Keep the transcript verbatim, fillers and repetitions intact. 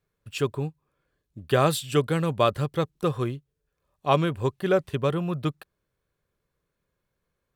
ଯୋଗୁଁ ଗ୍ୟାସ୍ ଯୋଗାଣ ବାଧାପ୍ରାପ୍ତ ହୋଇ ଆମେ ଭୋକିଲା ଥିବାରୁ ମୁଁ ଦୁଃଖି